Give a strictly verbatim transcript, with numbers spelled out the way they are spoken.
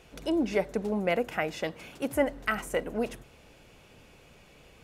Injectable medication. It's an acid which